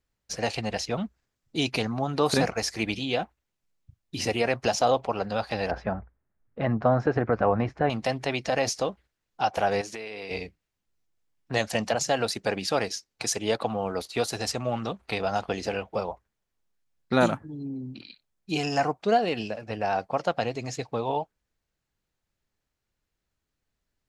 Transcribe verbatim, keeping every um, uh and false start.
tercera generación y que el mundo se Sí. reescribiría y sería reemplazado por la nueva generación. Entonces el protagonista intenta evitar esto a través de, de enfrentarse a los hipervisores, que sería como los dioses de ese mundo que van a actualizar el juego. Y, Claro. y en la ruptura del- de la cuarta pared en ese juego